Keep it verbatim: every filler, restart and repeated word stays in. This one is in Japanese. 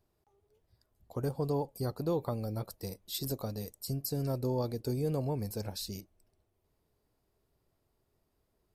これほど躍動感がなくて静かで沈痛な胴上げというのも珍しい。